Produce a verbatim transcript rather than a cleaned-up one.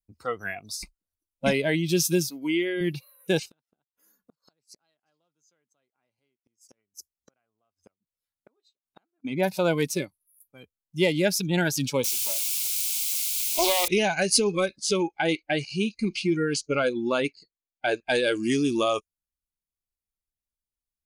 programs? Like, are you just this weird? I, I love the story. It's like I hate these things, but I love them. I wish, I maybe I feel that way too. But yeah, you have some interesting choices. Right? Oh yeah, I, so but so I, I hate computers, but I like I, I I really love